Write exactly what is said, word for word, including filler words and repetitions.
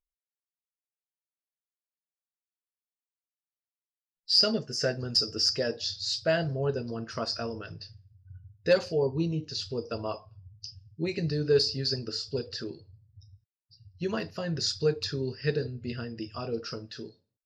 Some of the segments of the sketch span more than one truss element. Therefore, we need to split them up. We can do this using the Split tool. You might find the Split tool hidden behind the Auto Trim tool.